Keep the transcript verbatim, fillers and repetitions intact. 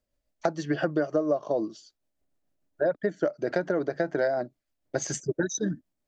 محدش بيحب يحضر لها خالص. فهي بتفرق دكاترة ودكاترة يعني، بس السكاشن